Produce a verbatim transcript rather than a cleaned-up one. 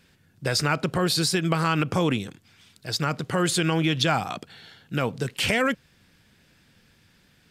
That's not the person sitting behind the podium. That's not the person on your job. No, the character